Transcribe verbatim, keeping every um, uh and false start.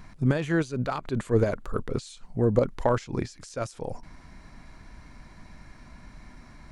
The measures adopted for that purpose were but partially successful.